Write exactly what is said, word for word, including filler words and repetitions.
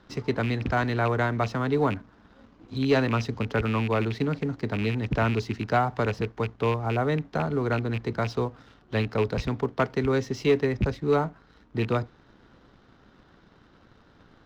que también estaban elaboradas en base a marihuana. Y además se encontraron hongos alucinógenos que también estaban dosificadas para ser puestos a la venta, logrando en este caso la incautación por parte de los ese siete de esta ciudad de todas